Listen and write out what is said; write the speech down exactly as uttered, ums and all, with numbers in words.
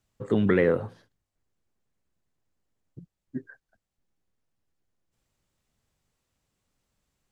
Un bledo.